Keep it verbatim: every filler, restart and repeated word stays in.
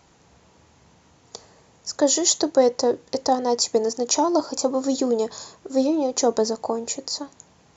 скажи чтобы это это она тебе назначала хотя бы в июне в июне учеба закончится